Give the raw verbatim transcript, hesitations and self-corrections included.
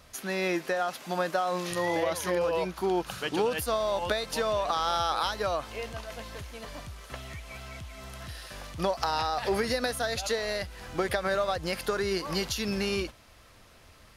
Teraz momentálnu vlastne hodinku. Luco, Peťo a Aďo. No a uvidíme sa ešte, bude kamerovať niektorý nečinný